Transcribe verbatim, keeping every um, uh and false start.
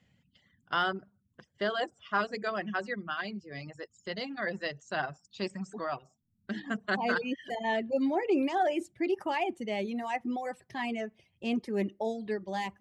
Um, Phyllis, how's it going? How's your mind doing? Is it sitting or is it uh, chasing squirrels? Hi, Lisa. Good morning. No, it's pretty quiet today. You know, I've morphed kind of into an older black